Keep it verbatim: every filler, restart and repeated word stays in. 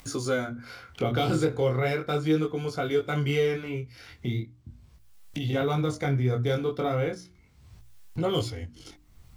o sea, lo acabas de correr, estás viendo cómo salió tan bien y, y, y ya lo andas candidateando otra vez. No lo sé.